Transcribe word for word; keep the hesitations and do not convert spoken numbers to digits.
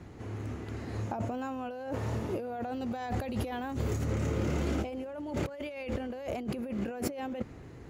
അപ്പം നമ്മൾ ഇവിടെ ഒന്ന് ബാക്ക് അടിക്കണം. എനിക്കിവിടെ മുപ്പത് രൂപ ആയിട്ടുണ്ട്. എനിക്ക് വിഡ്രോ ചെയ്യാൻ പറ്റും.